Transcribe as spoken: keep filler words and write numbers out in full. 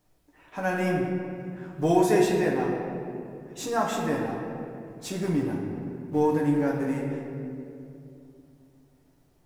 하나님, 모세 시대나 신약 시대나 지금이나 모든 인간들이